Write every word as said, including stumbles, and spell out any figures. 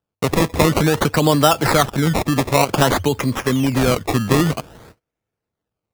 Okay, plenty more to come on that this afternoon through the Park Textbook and Spin Media today.